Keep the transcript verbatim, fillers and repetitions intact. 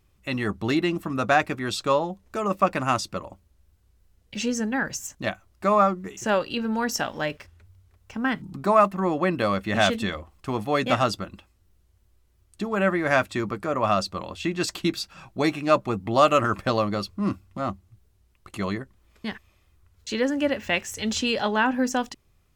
and you're bleeding from the back of your skull, go to the fucking hospital. She's a nurse. Yeah. Go out. So even more so, like, come on. Go out through a window if you, you have should... to, to avoid yeah. the husband. Do whatever you have to, but go to a hospital. She just keeps waking up with blood on her pillow and goes, hmm, well, peculiar. Yeah. She doesn't get it fixed, and she allowed herself to